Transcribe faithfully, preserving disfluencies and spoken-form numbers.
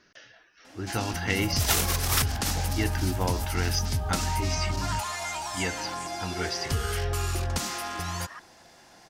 Without haste, yet without rest, unhasting, yet unresting.